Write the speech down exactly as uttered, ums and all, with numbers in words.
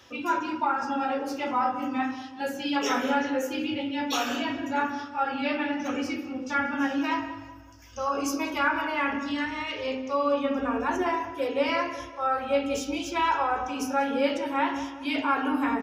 भी खाती हूँ पाँच नौ वाले। उसके बाद फिर मैं लस्सी या पानी, आज लस्सी भी नहीं है, पानी है ठंडा। और ये मैंने थोड़ी सी फ्रूट चाट बनाई है। तो इसमें क्या मैंने ऐड किया है, एक तो ये बनाना है, केले हैं, और ये किशमिश है, और तीसरा ये जो है ये आलू है।